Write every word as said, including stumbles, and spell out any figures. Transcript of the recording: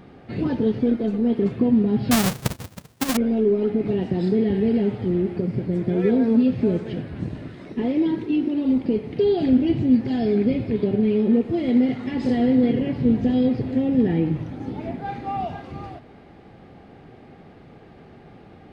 cuatrocientos metros con malla. El primer lugar fue para Candela Vela con setenta y dos dieciocho. Además, informamos que todos los resultados de este torneo lo pueden ver a través de Resultados Online.